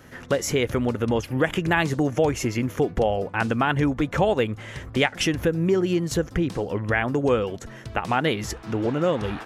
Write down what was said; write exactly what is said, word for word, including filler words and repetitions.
Let's hear from one of the most recognisable voices in football and the man who will be calling the action for millions of people around the world. That man is the one and only